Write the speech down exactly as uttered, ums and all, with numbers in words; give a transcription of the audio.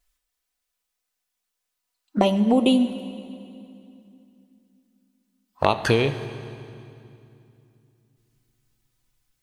Bánh pudding. Hộp thư.